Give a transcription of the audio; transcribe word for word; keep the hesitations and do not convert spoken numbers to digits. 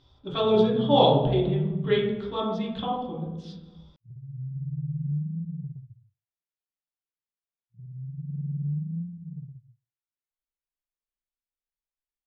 The fellows in hall paid him great clumsy compliments.